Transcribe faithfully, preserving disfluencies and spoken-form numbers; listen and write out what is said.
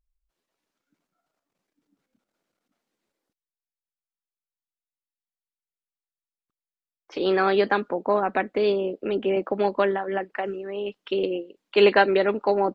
Sí, no, yo tampoco. Aparte me quedé como con la Blancanieves que, que le cambiaron como